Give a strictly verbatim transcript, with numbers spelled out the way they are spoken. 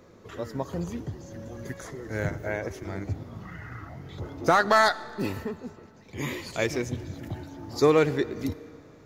Was machen Sie? Ja, äh, essen meine ich. Sag mal! Eis essen. So Leute, wie...